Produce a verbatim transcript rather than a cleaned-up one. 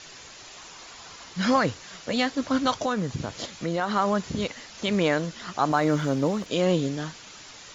Ой, приятно познакомиться. Меня зовут Семен, а мою жену Ирина.